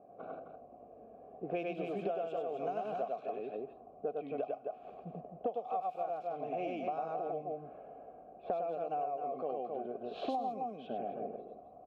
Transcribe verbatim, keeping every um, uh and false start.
Ik weet niet of u daar eens over nagedacht heeft, dat u da toch afvraagt van, hé, hey, waarom zou dat nou een koperen slang zijn?